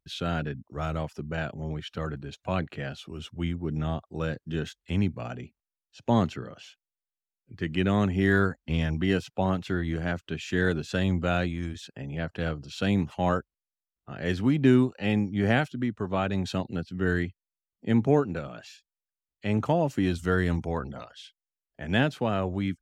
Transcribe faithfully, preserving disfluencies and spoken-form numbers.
decided right off the bat when we started this podcast was we would not let just anybody sponsor us. To get on here and be a sponsor, you have to share the same values and you have to have the same heart uh, as we do. And you have to be providing something that's very important to us. And coffee is very important to us. And that's why we've